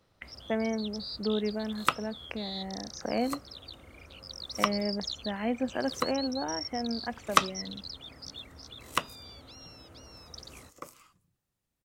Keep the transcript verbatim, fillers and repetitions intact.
تمام، بُص دوري بقى أنا هاسألك سؤال آآ بس عايزة أسألك سؤال بقى عشان أكسب يعني.